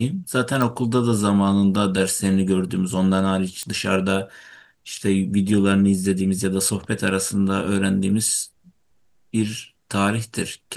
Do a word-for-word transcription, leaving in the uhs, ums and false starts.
Zaten okulda da zamanında derslerini gördüğümüz, ondan hariç dışarıda işte videolarını izlediğimiz ya da sohbet arasında öğrendiğimiz bir tarihtir.